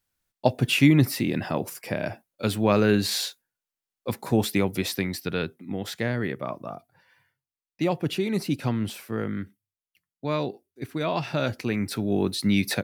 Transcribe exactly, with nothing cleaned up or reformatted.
opportunity in healthcare, as well as, of course, the obvious things that are more scary about that. The opportunity comes from, well, if we are hurtling towards new technology,